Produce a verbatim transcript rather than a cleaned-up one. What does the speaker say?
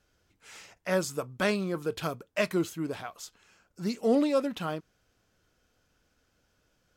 as the banging of the tub echoes through the house. The only other time